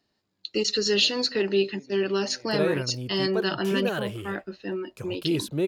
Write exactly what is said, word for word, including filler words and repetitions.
These positions could be considered less glamorous and the unmental part of filmmaking.